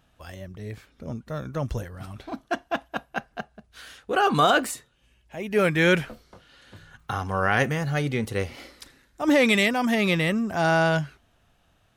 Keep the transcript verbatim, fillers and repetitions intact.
I am, Dave. Don't don't, don't play around. What up, Muggs? How you doing, dude? I'm all right, man. How you doing today? I'm hanging in. I'm hanging in. Uh,